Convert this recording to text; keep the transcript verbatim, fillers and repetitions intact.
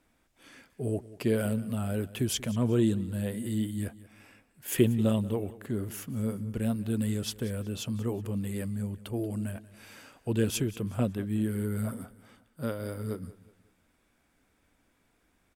Och när tyskarna var inne i Finland och brände ner städer som Rovaniemi och Torne. Och dessutom hade vi ju eh,